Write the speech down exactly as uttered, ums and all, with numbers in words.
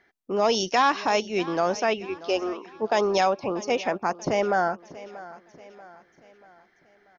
我而家喺元朗西裕徑，附近有停車場泊車嗎